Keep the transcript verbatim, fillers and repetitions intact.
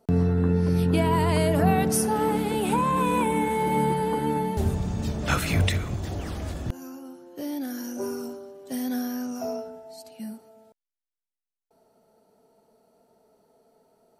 Yeah, it hurts like hell. Love you too. Then I loved and I lost you.